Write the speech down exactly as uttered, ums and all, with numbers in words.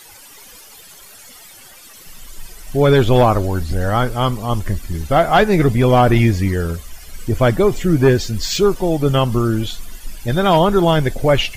Boy, there's a lot of words there. I, I'm I'm confused. I, I think it'll be a lot easier if I go through this and circle the numbers, and then I'll underline the question